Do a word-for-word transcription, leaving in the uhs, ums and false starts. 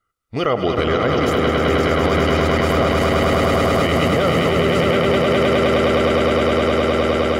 Мы работали радистами метеорологической станции.